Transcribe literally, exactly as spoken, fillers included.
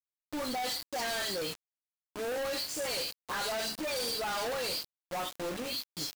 kunda cyane wowe se ababyeyi bawe bakora iki